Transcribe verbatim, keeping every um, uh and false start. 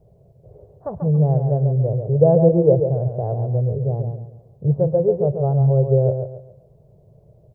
Hát még nem, nem mindenki, de azért igyekszem ezt elmondani, igen. Viszont az is ott van, hogy